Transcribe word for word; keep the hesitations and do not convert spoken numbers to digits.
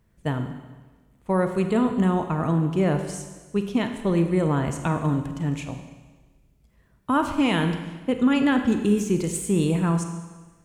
them. For if we don't know our own gifts, we can't fully realize our own potential. Offhand, it might not be easy to see how